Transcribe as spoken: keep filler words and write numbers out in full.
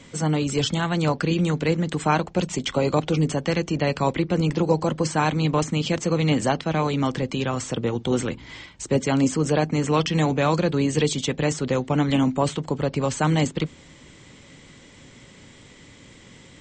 Zano izjašnjavanje o krivnji u predmetu Faruk Prcić, kojeg optužnica tereti da je kao pripadnik drugog korpusa armije Bosne i Hercegovine zatvarao i maltretirao Srbe u Tuzli. Specijalni sud za ratne zločine u Beogradu izreći će presude u ponovljenom postupku protiv osamnaest pripadnika